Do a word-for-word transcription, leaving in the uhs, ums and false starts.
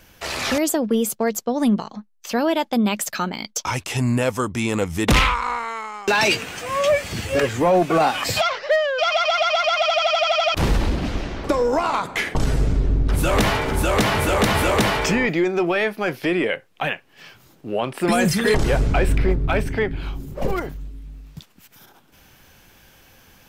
Here's a Wii Sports bowling ball. Throw it at the next comment. I can never be in a video. Like, there's Roblox. The Rock. The, the, the, the. Dude, you're in the way of my video. I know. Want some ice cream? Yeah, ice cream, ice cream.